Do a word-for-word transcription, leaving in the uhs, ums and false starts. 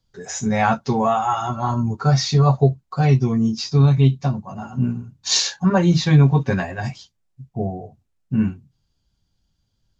ですね。あとは、まあ、昔は北海道に一度だけ行ったのかな。うん。あんまり印象に残ってないな。こう、うん。